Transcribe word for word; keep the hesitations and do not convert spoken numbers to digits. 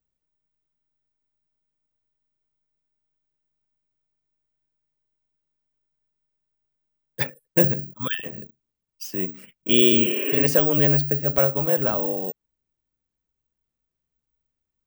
Hombre, sí. ¿Y tienes algún día en especial para comerla o...?